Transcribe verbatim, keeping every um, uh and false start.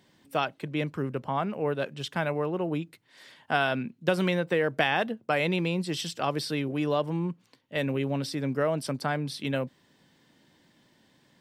thought could be improved upon or that just kind of were a little weak. Um, doesn't mean that they are bad by any means. It's just obviously we love them and we want to see them grow. And sometimes, you know,